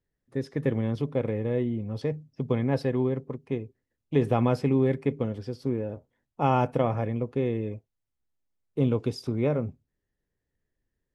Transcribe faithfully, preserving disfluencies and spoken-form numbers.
Es que terminan su carrera y no sé, se ponen a hacer Uber porque les da más el Uber que ponerse a estudiar, a trabajar en lo que, en lo que estudiaron.